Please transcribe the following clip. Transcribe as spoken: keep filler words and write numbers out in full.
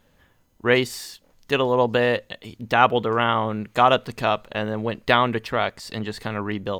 race, did a little bit, dabbled around, got up the Cup, and then went down to Trucks and just kind of rebuilt.